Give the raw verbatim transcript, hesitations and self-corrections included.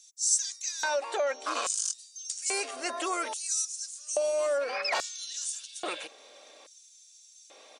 Suck out, turkey! Pick the turkey off the floor!